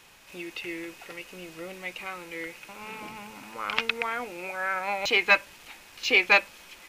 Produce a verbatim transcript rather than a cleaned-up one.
YouTube for making me ruin my calendar. Cheese it. Cheese it.